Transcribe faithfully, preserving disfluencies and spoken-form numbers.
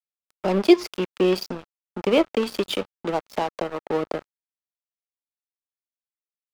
Бандитские песни две тысячи двадцатого года.